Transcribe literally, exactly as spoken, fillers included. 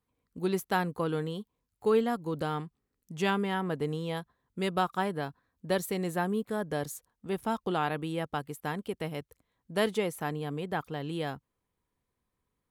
گلستان colony, کوئلہ گودام، جامعہ مدنیہ میں باقاعدہ درس نظامی کا درس وفاق العربیہ پاکستان کے تحت درجہ ثانیہ میں داخلہ لیا ۔